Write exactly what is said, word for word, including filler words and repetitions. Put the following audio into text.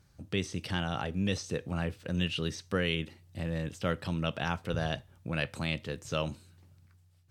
basically kind of I missed it when I initially sprayed, and then it started coming up after that when I planted. So